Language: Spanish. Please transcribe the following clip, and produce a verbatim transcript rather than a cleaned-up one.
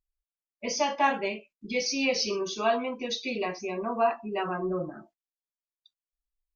Esa tarde, Jessie es inusualmente hostil hacia Nova y la abandona.